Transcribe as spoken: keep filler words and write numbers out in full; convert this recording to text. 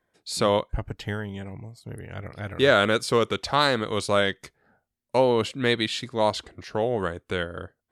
So puppeteering it almost, maybe. I don't I don't yeah, know. And it, so at the time it was like, oh, maybe she lost control right there.